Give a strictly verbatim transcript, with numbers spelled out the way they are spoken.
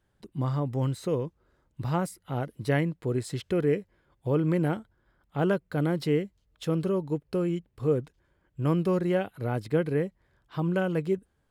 ᱢᱚᱦᱟᱵᱚᱸᱝᱥᱚ ᱵᱷᱟᱥ ᱟᱨ ᱡᱟᱤᱱ ᱯᱚᱨᱤᱥᱤᱥᱴ ᱨᱮ ᱚᱞ ᱢᱮᱱᱟᱜ ᱟᱞᱟᱹᱜ ᱠᱟᱱᱟ ᱡᱮ ᱪᱚᱱᱫᱨᱚ ᱜᱩᱯᱛᱚ ᱤᱡ ᱯᱷᱟᱹᱫ ᱱᱚᱱᱫᱚ ᱨᱮᱭᱟᱜ ᱨᱟᱡᱽᱜᱟᱲ ᱨᱮ ᱦᱟᱢᱞᱟ ᱞᱟᱹᱜᱤᱫ